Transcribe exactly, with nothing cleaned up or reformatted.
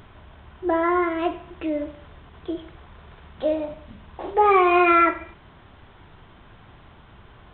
Ba được ba